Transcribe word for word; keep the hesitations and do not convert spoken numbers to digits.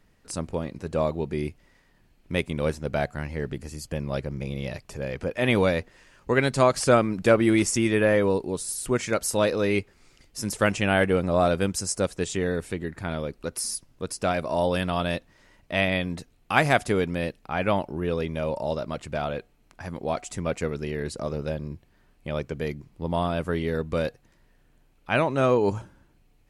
At some point, the dog will be making noise in the background here because he's been like a maniac today. But anyway, we're going to talk some W E C today. We'll we'll switch it up slightly. Since Frenchie and I are doing a lot of IMSA stuff this year, figured kind of like let's let's dive all in on it. And I have to admit, I don't really know all that much about it. I haven't watched too much over the years other than, you know, like the big Le Mans every year. But I don't know